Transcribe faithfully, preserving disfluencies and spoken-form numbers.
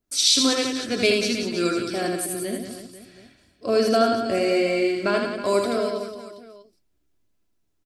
Şımarık ve bencil buluyorum kendisini. O yüzden ee, ben orta yol